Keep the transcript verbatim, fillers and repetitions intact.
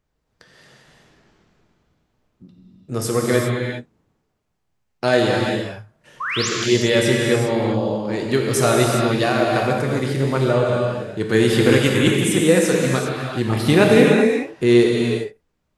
No sé por qué me... Ah, ya, ya. Que, que te iba a decir como... eh, yo, o sea, dije como ya, te apuesto que eligieron más la otra. Y después dije, pero qué triste sería eso. Ima- imagínate... eh,